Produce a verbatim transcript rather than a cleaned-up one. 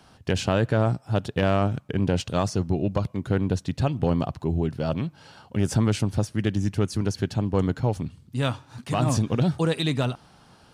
Der Schalker hat er in der Straße beobachten können, dass die Tannenbäume abgeholt werden. Und jetzt haben wir schon fast wieder die Situation, dass wir Tannenbäume kaufen. Ja, genau. Wahnsinn, oder? Oder illegal